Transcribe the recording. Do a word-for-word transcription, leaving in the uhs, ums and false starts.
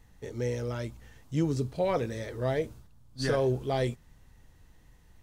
man, like, you was a part of that, right? Yeah. So, like,